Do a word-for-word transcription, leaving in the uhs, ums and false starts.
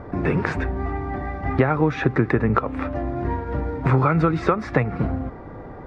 Denkst? Jaro schüttelte den Kopf. Woran soll ich sonst denken?